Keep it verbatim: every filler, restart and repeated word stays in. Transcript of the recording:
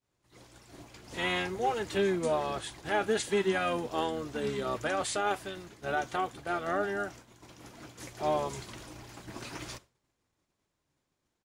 And wanted to uh, have this video on the uh, bell siphon that I talked about earlier. Um,